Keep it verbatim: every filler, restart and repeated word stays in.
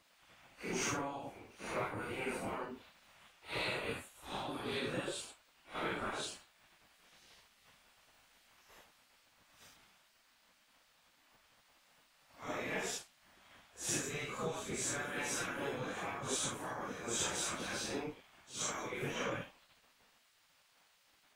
control from the uniform. And if Paul would do this, I'm impressed. Well, yes. Since the Cosby survey sampling will help us so far within the sex testing, so I hope you enjoy it.